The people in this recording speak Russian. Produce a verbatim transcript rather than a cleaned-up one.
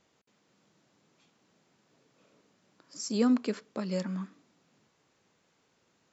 съемки в палермо